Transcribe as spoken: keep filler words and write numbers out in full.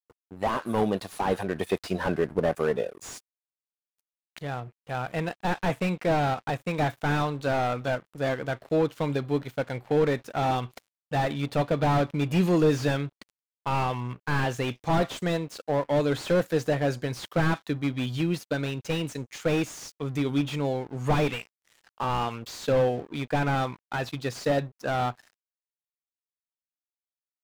that moment of five hundred to fifteen hundred, whatever it is. Yeah, yeah, and I, I think uh, I think I found uh, that, that that quote from the book, if I can quote it, um, that you talk about medievalism um, as a parchment or other surface that has been scrapped to be reused but maintains a trace of the original writing. Um, so you kind of, as you just said, uh,